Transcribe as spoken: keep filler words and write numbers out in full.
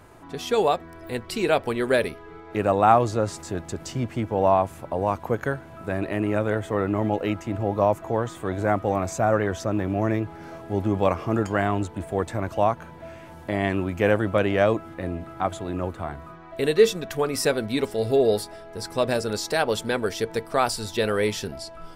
Just show up and tee it up when you're ready. It allows us to, to tee people off a lot quicker than any other sort of normal eighteen hole golf course. For example, on a Saturday or Sunday morning, we'll do about one hundred rounds before ten o'clock, and we get everybody out in absolutely no time. In addition to twenty-seven beautiful holes, this club has an established membership that crosses generations.